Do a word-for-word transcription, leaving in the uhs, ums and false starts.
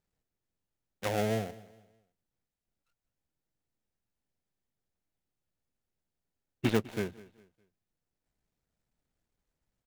어. 디저트.